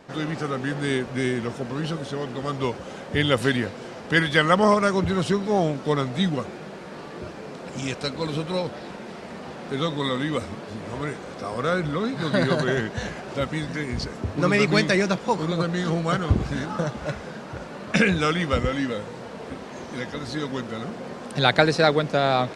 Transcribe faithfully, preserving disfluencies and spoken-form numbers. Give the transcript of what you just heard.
punto de vista también de, de los compromisos que se van tomando en la feria. Pero charlamos ahora a continuación con, con Antigua. Y están con nosotros, perdón, con la Oliva. Hombre, hasta ahora es lógico que yo me, también... Te, no me di también, cuenta, yo tampoco. Uno también es humano. ¿Sí? La Oliva, la Oliva. El alcalde se dio cuenta, ¿no? El alcalde se da cuenta